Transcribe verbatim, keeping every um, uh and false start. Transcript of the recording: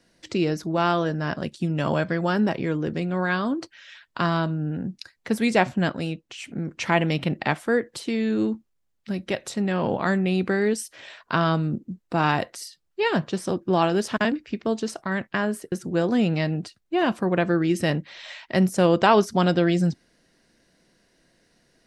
as well, in that, like, you know, everyone that you're living around. Um, because we definitely try to make an effort to like get to know our neighbors. Um, but yeah, just a lot of the time people just aren't as, as willing, and yeah, for whatever reason. And so that was one of the reasons